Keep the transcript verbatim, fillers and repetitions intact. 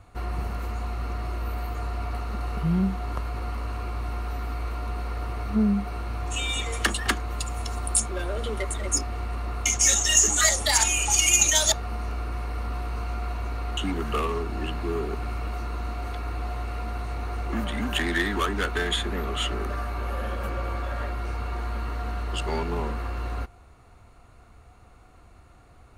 Cuba dog was good. You, you G D, why you got that shit in your shirt? What's going on?